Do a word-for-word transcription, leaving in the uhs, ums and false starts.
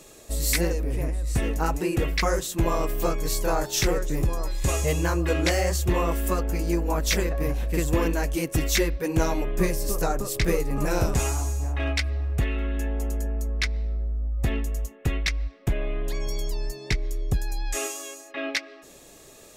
I be the first motherfucker start tripping, and I'm the last motherfucker you want tripping. Cause when I get to tripping, all my pistols started spitting up.